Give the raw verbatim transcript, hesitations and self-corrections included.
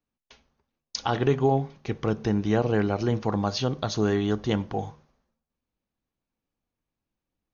Agregó que pretendía revelar la información a su debido tiempo.